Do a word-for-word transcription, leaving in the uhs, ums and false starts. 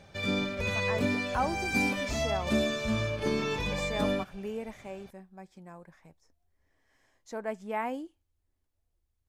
Vanuit je authentieke zelf jezelf mag leren geven wat je nodig hebt. Zodat jij